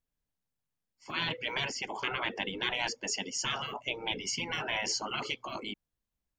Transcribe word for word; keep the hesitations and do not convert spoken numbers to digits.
Fue el primer cirujano veterinario especializado en medicina de zoológico y